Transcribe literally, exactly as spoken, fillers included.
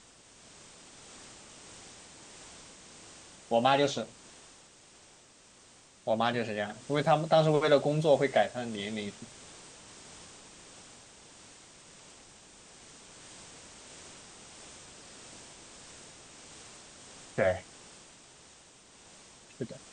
我妈就是，我妈就是这样，因为他们当时为了工作会改她的年龄。对，是的。